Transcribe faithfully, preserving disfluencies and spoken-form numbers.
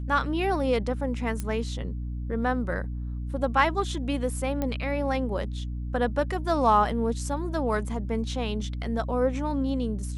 not merely a different translation. Remember, for the Bible should be the same in every language, but a book of the law in which some of the words had been changed and the original meaning distorted.